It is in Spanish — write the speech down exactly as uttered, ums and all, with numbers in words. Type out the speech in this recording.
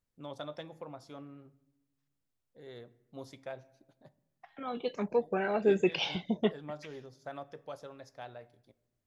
No, o sea, no tengo formación eh, musical. No, yo tampoco, nada más desde que... Es, es más de oídos, o sea, no te puedo hacer una escala de que